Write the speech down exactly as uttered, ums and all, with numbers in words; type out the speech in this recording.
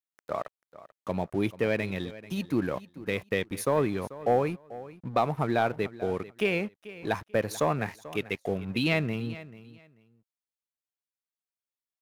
Como pudiste ver en el título de este episodio, hoy vamos a hablar de por qué las personas que te convienen